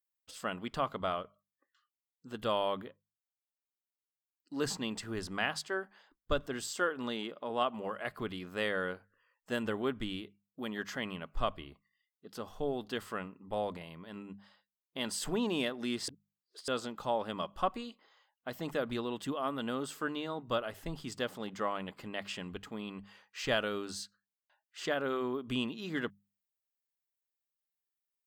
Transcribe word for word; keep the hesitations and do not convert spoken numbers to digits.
friend, we talk about the dog listening to his master, but there's certainly a lot more equity there than there would be when you're training a puppy. It's a whole different ballgame. And and Sweeney at least doesn't call him a puppy. I think that would be a little too on the nose for Neil, but I think he's definitely drawing a connection between Shadow's Shadow being eager to